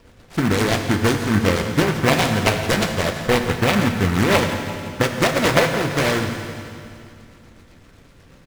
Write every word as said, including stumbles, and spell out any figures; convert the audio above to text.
Two-day accusations are still strong about Democrats' poor performance in New York, but Governor Hochul says